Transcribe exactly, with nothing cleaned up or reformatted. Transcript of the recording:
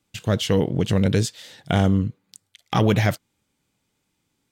quite sure which one it is. Um, I would have